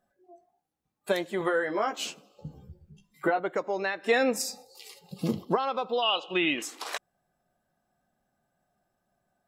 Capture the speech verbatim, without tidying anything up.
Thank you very much. Grab a couple napkins. Round of applause, please.